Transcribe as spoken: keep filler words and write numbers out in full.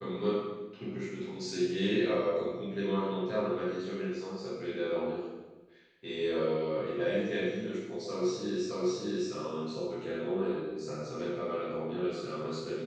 Comme autre truc que je peux te conseiller, euh, comme complément alimentaire, le magnésium et le zinc, ça peut aider à dormir. Et, euh, et la L-théanine, je prends ça aussi, et ça aussi, et c'est un- une sorte de calmant, et ça, ça m'aide pas mal à dormir, et c'est un must-have.